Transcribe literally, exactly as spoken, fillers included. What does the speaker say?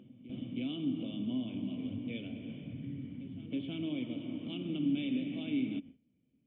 ja antaa maailmalle elämää. He sanoivat, anna meille aina